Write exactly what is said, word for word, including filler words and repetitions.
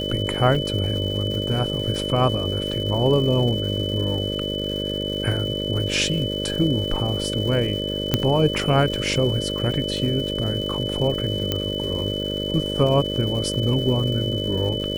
been kind to him when the death of his father left him all alone in the world. And when she, too, passed away, the boy tried to show his gratitude by comforting the little girl, who thought there was no one in the world